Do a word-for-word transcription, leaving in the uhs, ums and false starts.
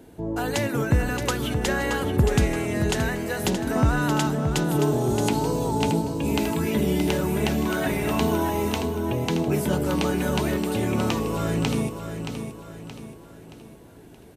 Alelulela kwa shida yangu yalanja suka so iwili ya wema yo wisa kama na we mtima wandi.